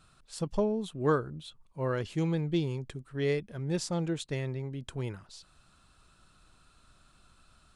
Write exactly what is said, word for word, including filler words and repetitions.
Suppose words or a human being to create a misunderstanding between us.